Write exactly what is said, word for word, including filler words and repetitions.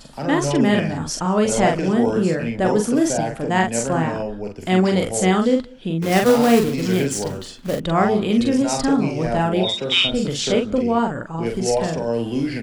Master Metammouse always had one ear that was listening for that slap, and when it sounded, he never waited an instant, but darted into his tunnel without even stopping to shake the water off his coat.